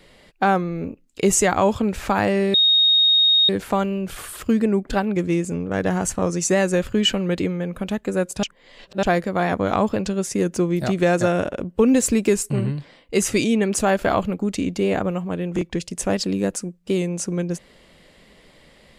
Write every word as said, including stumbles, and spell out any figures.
ähm, ist ja auch ein Fall von früh genug dran gewesen, weil der H S V sich sehr, sehr früh schon mit ihm in Kontakt gesetzt hat. Schalke war ja wohl auch interessiert, so wie ja, diverse ja. Bundesligisten. Mhm. Ist für ihn im Zweifel auch eine gute Idee, aber nochmal den Weg durch die zweite Liga zu gehen, zumindest